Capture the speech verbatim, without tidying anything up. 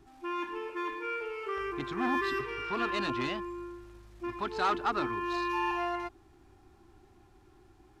Its roots, full of energy, puts out other roots.